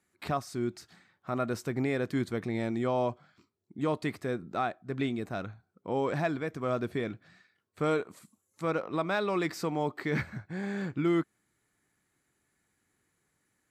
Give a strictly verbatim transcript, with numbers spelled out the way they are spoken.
kass ut. Han hade stagnerat utvecklingen. Jag, jag tyckte, nej, det blir inget här. Och helvete vad jag hade fel. För, för LaMelo liksom och Luke